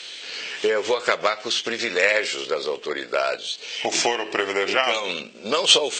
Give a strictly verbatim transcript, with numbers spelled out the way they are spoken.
Eu vou acabar com os privilégios das autoridades. Ou foram privilegiados? Então, não só o